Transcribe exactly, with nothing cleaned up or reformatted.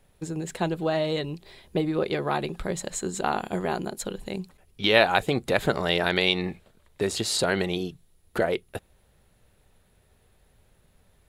in this kind of way, and maybe what your writing processes are around that sort of thing? Yeah, I think definitely. I mean, there's just so many great